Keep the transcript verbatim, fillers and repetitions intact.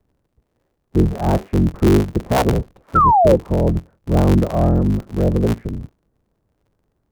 His action proved the catalyst for the so-called Round Arm Revolution.